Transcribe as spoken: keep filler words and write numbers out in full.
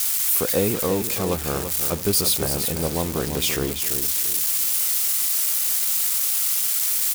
For A O Kelleher, a businessman in the lumber industry.